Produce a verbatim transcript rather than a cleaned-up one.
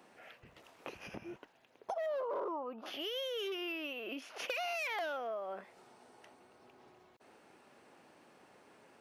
Oh, jeez, chill.